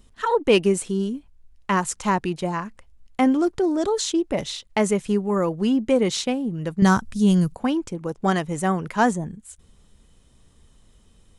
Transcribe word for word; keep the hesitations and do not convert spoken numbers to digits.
"How big is he?" asked Happy Jack, and looked a little sheepish, as if he were a wee bit ashamed of not being acquainted with one of his own cousins.